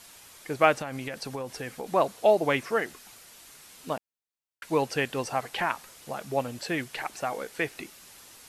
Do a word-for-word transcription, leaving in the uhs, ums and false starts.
Because by the time you get to World Tier four, well, all the way through, like, World Tier does have a cap, like one and two caps out at fifty.